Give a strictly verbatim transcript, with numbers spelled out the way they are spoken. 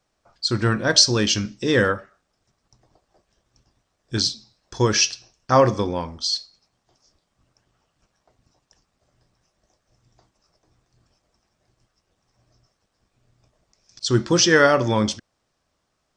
So during exhalation, air is pushed out of the lungs. So we push air out of the lungs